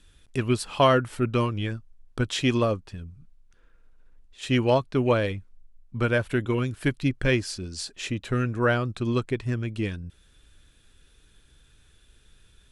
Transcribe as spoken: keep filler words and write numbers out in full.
It was hard for Doña, but she loved him. She walked away, but after going fifty paces she turned round to look at him again.